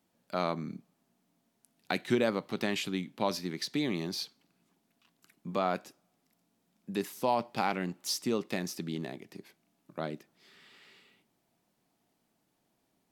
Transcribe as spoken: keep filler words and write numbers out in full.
um, I could have a potentially positive experience, but the thought pattern still tends to be negative, right?